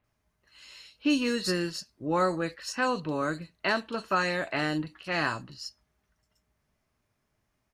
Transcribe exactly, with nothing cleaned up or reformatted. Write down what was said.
He uses Warwick's Hellborg amplifier and cabs.